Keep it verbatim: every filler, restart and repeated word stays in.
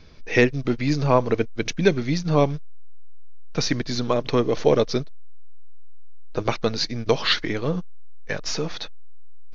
Helden bewiesen haben oder wenn, wenn Spieler bewiesen haben, dass sie mit diesem Abenteuer überfordert sind, dann macht man es ihnen noch schwerer. Ernsthaft?